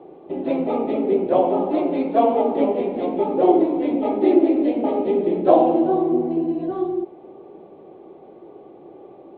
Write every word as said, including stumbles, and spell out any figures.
Ding ding ding ding dong, ding ding dong, ding ding ding ding dong, ding ding ding ding ding ding ding dong.